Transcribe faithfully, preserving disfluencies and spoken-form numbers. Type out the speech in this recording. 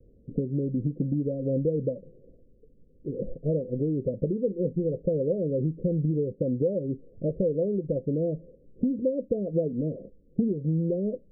because maybe he can be that one day, but I don't agree with that. But even if you're going to play along that he can be there someday, I'll play along with that for now. He's not that right now. He is not